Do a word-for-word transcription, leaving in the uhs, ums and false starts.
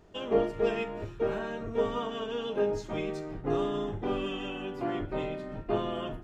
Play, and wild and sweet the words repeat of